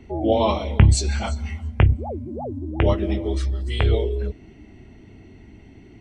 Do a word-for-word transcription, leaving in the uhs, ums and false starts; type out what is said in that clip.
Why is it happening? Why do they both reveal and